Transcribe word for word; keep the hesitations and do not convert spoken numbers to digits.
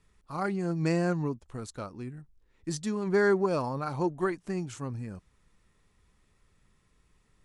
Our young man, wrote the Prescott leader, is doing very well, and I hope great things from him.